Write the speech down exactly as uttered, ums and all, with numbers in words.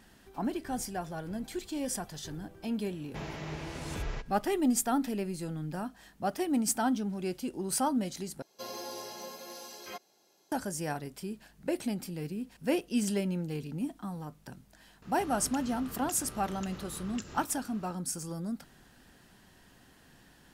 Amerikan silahlarının Türkiye'ye satışını engelliyor. Batı Ermenistan televizyonunda Batı Ermenistan Cumhuriyeti Ulusal Meclis ziyareti, beklentileri ve izlenimlerini anlattı. Bay Basmacan, Fransız parlamentosunun Artsak'ın bağımsızlığının